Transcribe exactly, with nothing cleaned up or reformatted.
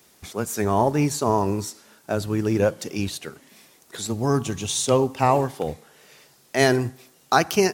Let's sing all these songs as we lead up to Easter, because the words are just so powerful. And I can't